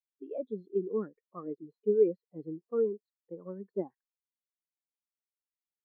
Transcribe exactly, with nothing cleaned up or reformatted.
The edges in art are as mysterious as in science they are exact.